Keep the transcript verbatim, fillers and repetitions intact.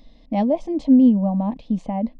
"Now listen to me, Wilmot," he said.